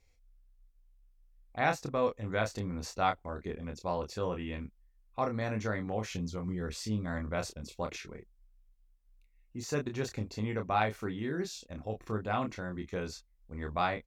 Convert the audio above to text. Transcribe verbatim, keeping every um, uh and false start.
I asked about investing in the stock market and its volatility and how to manage our emotions when we are seeing our investments fluctuate. He said to just continue to buy for years and hope for a downturn, because when you're buy,